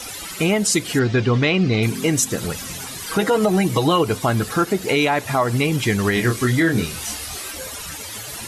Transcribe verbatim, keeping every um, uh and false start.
and secure the domain name instantly. Click on the link below to find the perfect A I-powered name generator for your needs.